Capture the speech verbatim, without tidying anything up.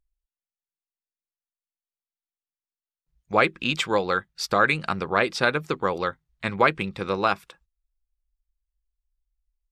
Wipe each roller, starting on the right side of the roller and wiping to the left.